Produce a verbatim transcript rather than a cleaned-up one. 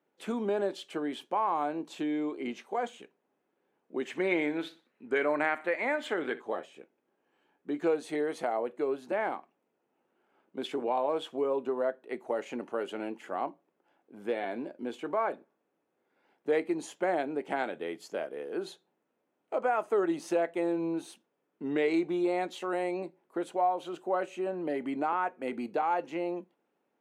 two minutes to respond to each question, which means they don't have to answer the question, because here's how it goes down. Mister Wallace will direct a question to President Trump, then Mister Biden. They can spend, the candidates that is, about thirty seconds maybe answering Chris Wallace's question, maybe not, maybe dodging.